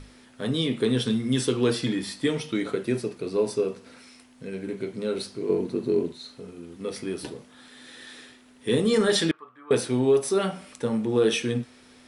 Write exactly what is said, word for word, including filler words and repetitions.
Они, конечно, не согласились с тем, что их отец отказался от великокняжеского вот этого вот наследства. И они начали подбивать своего отца. Там была еще